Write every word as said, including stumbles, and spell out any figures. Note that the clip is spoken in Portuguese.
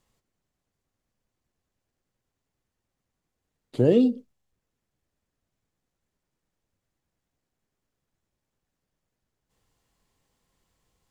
Quem?